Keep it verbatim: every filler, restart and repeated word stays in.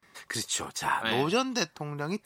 그렇죠. 자, 네. 노 전 대통령이